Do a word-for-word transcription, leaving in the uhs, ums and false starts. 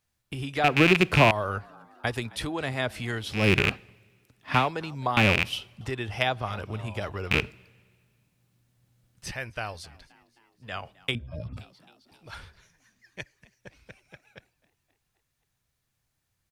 He got rid of the car, I think, two and a half years later. How many miles did it have on it when he got rid of it? ten thousand. No, eight thousand.